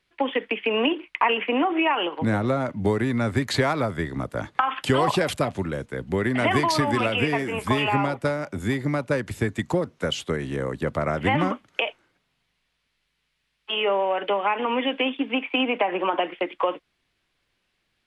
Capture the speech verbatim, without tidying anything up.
πως επιθυμεί αληθινό διάλογο. Ναι, αλλά μπορεί να δείξει άλλα δείγματα. Αυτό... Και όχι αυτά που λέτε. Μπορεί να δεν δείξει δηλαδή δείγματα, δείγματα επιθετικότητας στο Αιγαίο, για παράδειγμα. Δεν... Ε... Ο Ερντογάν νομίζω ότι έχει δείξει ήδη τα δείγματα επιθετικότητας.